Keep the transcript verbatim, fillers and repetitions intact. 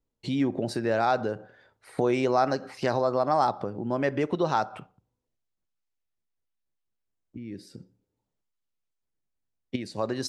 Rio considerada foi lá na, que é rolada lá na Lapa. O nome é Beco do Rato. Isso. Isso, roda de